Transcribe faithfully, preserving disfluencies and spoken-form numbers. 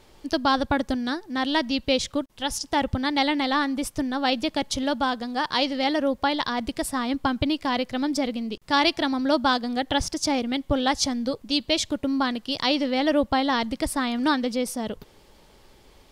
తో బాధపడుతున్న నర్ల దీపేష్కు ట్రస్ట్ తరపున నెల నెల అందిస్తున్న వైద్య ఖర్చుల్లో భాగంగా ఐదు వేల రూపాయల ఆర్థిక సాయం పంపిణీ కార్యక్రమం జరిగింది. కార్యక్రమంలో భాగంగా ట్రస్ట్ చైర్మన్ పుల్లా చందు దీపేష్ కుటుంబానికి ఐదు వేల రూపాయల ఆర్థిక సాయంను అందజేశారు.